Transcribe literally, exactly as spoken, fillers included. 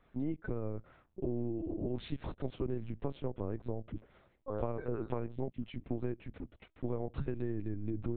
unique euh, au, au chiffre tensionnel du patient, par exemple. Ouais, par, euh, par exemple, tu pourrais, tu, tu pourrais entrer les, les, les données